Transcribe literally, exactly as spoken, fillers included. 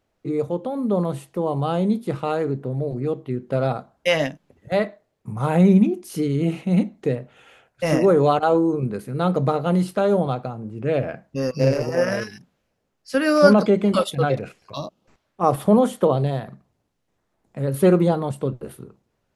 いやほとんどの人は毎日入ると思うよって言ったら、ええ、え、毎日ってすごいええ、笑うんですよ。なんかバカにしたような感じで、ええ、えそれはどそんな経験ってないの人でですか？すか？あ、その人はね、えセルビアの人です。